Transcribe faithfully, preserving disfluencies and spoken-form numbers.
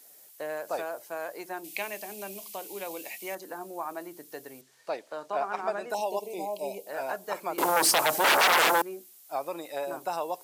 طيب. فإذا كانت عندنا النقطة الأولى والاحتياج الأهم هو عملية التدريب. طيب طبعا أحمد عملية انتهى وقتي. أدت أحمد الصحفيين أعذرني نعم. انتهى وقت